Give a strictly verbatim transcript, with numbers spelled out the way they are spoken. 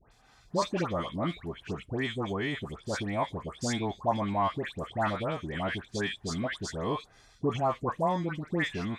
Such a development, which could pave the way for the setting up of a single common market for Canada, the United States, and Mexico, could have profound implications